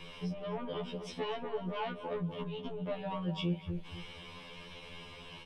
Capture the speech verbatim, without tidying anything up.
is known of its family life or breeding biology.